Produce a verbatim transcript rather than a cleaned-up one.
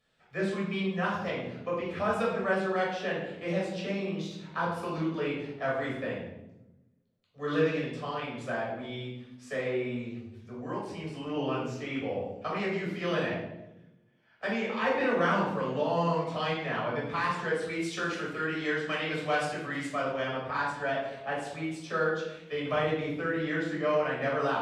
This would mean nothing, but because of the resurrection, it has changed absolutely everything. We're living in times that we say, the world seems a little unstable. How many of you feel in it? I mean, I've been around for a long time now. I've been pastor at Sweets Church for thirty years. My name is Wes DeVries, by the way. I'm a pastor at, at Sweets Church. They invited me thirty years ago, and I never left.